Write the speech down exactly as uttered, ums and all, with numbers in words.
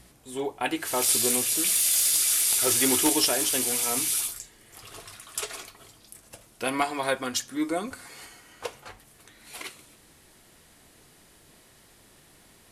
so adäquat zu benutzen, also die motorische Einschränkungen haben. Dann machen wir halt mal einen Spülgang.